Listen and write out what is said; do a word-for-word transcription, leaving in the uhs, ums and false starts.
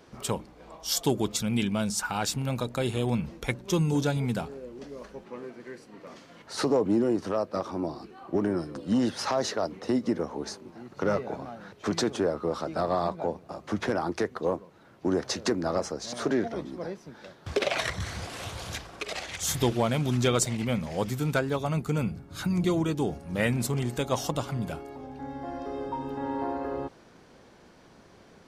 저 수도 고치는 일만 사십 년 가까이 해온 백전 노장입니다. 수도 민원이 들어왔다 하면 우리는 이십사 시간 대기를 하고 있습니다. 그래갖고 불철주야 그거 나가갖고 불편이 않게끔 우리가 직접 나가서 수리를 합니다. 수도관에 문제가 생기면 어디든 달려가는 그는 한겨울에도 맨손일 때가 허다합니다.